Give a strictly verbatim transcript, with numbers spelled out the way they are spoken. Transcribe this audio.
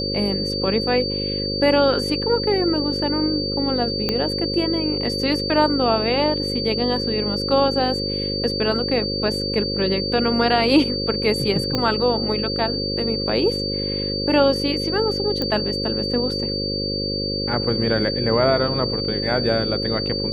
en Spotify, pero sí como que me gustaron como las vibras que tienen. Estoy esperando a ver si llegan a subir más cosas, esperando que pues que el proyecto no muera ahí, porque sí es como algo muy local de mi país, pero sí, sí me gustó mucho, tal vez, tal vez te guste. Ah, pues mira, le, le voy a dar una oportunidad, ya la tengo aquí apuntada.